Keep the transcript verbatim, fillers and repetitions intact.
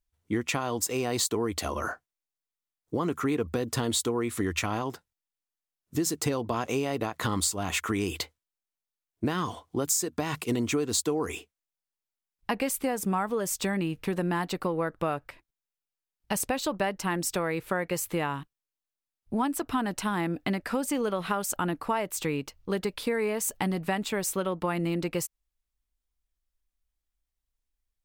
your child's A I storyteller. Want to create a bedtime story for your child? Visit talebot A I dot com slash create. Now, let's sit back and enjoy the story. Agastya's Marvelous Journey Through the Magical Workbook. A special bedtime story for Agastya. Once upon a time, in a cozy little house on a quiet street, lived a curious and adventurous little boy named Agastya.